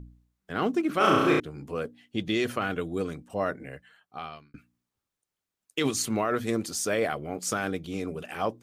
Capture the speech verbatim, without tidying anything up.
And I don't think he found a victim, but he did find a willing partner. Um, it was smart of him to say, I won't sign again without